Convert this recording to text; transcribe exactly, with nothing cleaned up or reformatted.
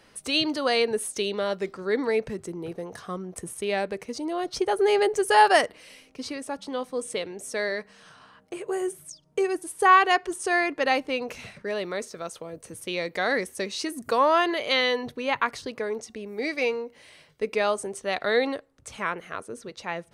Steamed away in the steamer, the Grim Reaper didn't even come to see her because, you know what, she doesn't even deserve it because she was such an awful sim. So it was it was a sad episode, but I think really most of us wanted to see her go. So she's gone, and we are actually going to be moving the girls into their own townhouses, which I've